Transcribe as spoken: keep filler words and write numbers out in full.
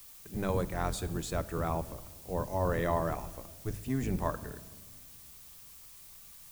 retinoic acid receptor alpha, or R A R alpha, with fusion partners.